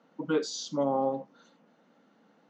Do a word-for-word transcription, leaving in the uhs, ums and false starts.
a little bit small.